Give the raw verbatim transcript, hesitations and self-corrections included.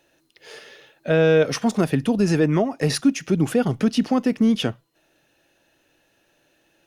Heu, je pense qu'on a fait le tour des événements. Est-ce que tu peux nous faire un petit point technique?